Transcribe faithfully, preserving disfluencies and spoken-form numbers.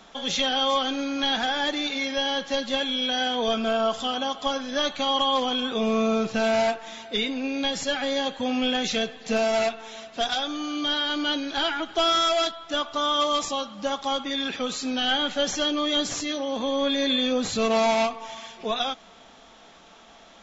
والنهار إذا تجلى وما خلق الذكر والأنثى إن سعيكم لشتى فأما من أعطى واتقى وصدق بالحسنى فسنيسره لليسرى